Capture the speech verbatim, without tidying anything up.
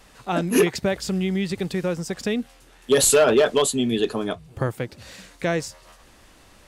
And we expect some new music in two thousand sixteen? Yes, sir. Yeah, lots of new music coming up. Perfect. Guys,